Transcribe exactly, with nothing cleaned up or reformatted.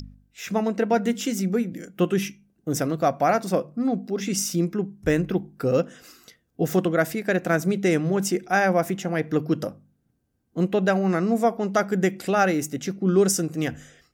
Și m-am întrebat de ce, zic, băi, totuși înseamnă că aparatul sau... Nu, pur și simplu pentru că o fotografie care transmite emoții, aia va fi cea mai plăcută. Întotdeauna nu va conta cât de clară este, ce culori sunt în ea.